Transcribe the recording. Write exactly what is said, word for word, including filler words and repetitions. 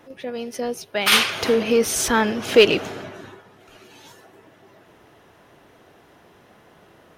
Provinces went to his son Philip.